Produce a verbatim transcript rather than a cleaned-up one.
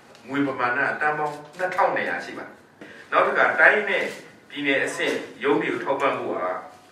ငွေပမာဏတန်ပေါင်းနှစ်ထောင်နှစ်ရာရှိပါနောက်တစ်ခါတိုင်းနဲ့ပြည်နယ်အဆင့်ရုံးတွေကိုထောက်ပံ့မှုဟာ